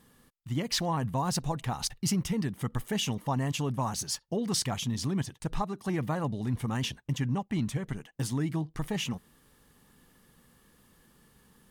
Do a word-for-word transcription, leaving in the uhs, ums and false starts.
The X Y Advisor podcast is intended for professional financial advisors. All discussion is limited to publicly available information and should not be interpreted as legal, professional,